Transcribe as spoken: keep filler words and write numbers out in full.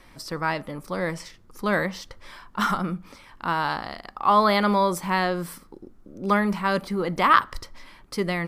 survived and flourished, flourished. Um, uh, all animals have learned how to adapt to their